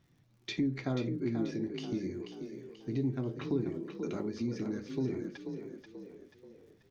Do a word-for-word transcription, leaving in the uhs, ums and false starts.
Two caribous in a queue. They didn't have a clue that I was using their flute.